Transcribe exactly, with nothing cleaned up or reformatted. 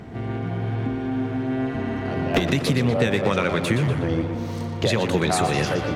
Et dès qu'il est monté avec moi dans la voiture, j'ai retrouvé le sourire.